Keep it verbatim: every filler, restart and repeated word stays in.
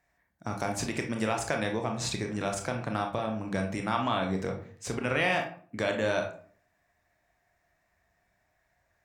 akan sedikit menjelaskan ya, gue akan sedikit menjelaskan kenapa mengganti nama gitu. Sebenarnya nggak ada